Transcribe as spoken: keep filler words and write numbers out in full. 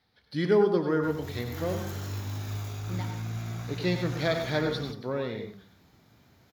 Do you know where the Royal Rumble came from? No. It came from Pat Patterson's brain.